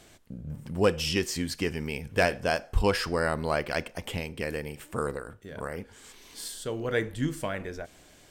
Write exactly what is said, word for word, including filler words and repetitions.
what jiu-jitsu's given me, that that push where I'm like, I, I can't get any further, yeah. right? So what I do find is that